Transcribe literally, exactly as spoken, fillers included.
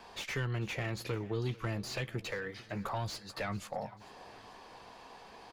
German Chancellor Willy Brandt's secretary and caused his downfall.